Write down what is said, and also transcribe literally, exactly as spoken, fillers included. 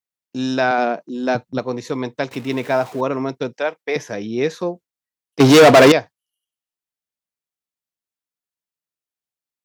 la, la, la condición mental que tiene cada jugador al momento de entrar pesa, y eso te lleva para allá.